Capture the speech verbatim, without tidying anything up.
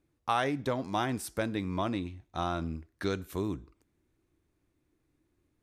I don't mind spending money on good food.